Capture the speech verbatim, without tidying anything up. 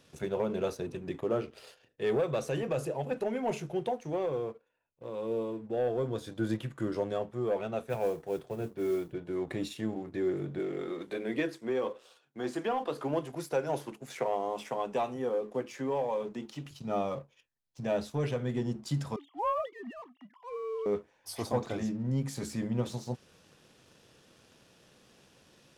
On fait une run et là ça a été le décollage. Et ouais, bah ça y est, bah c'est en vrai tant mieux, moi je suis content, tu vois. euh, euh, bon, ouais, moi c'est deux équipes que j'en ai un peu euh, rien à faire, euh, pour être honnête, de, de, de O K C ou de, de, des Nuggets, mais, euh, mais c'est bien parce qu'au moins du coup cette année on se retrouve sur un, sur un dernier euh, quatuor euh, d'équipe qui n'a qui n'a soit jamais gagné de titre. euh, je crois que les soixante-treize. Knicks c'est mille neuf cent soixante.